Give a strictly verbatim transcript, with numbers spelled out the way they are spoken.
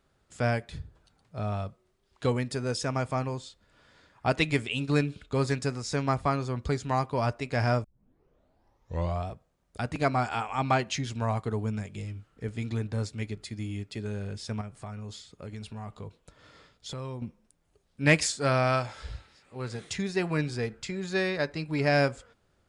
fact, uh, go into the semifinals. I think if England goes into the semifinals and plays Morocco, I think I have. Uh, I think I might. I, I might choose Morocco to win that game if England does make it to the to the semifinals against Morocco. So next, uh, what is it? Tuesday, Wednesday. Tuesday, I think we have